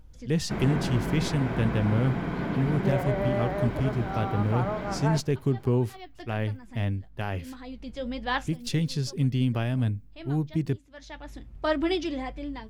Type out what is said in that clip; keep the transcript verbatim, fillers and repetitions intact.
Less energy efficient than Daimler, and would therefore be outcompeted by Daimler since they could both fly and dive. Big changes in the environment would be the